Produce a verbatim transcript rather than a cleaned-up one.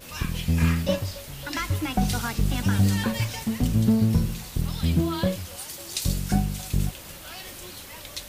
Bitch, I'm about to smack you so hard your tampon will pop out.